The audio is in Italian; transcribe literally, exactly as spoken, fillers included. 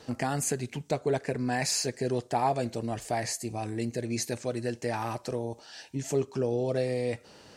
mancanza di tutta quella kermesse che ruotava intorno al festival, le interviste fuori del teatro, il folklore.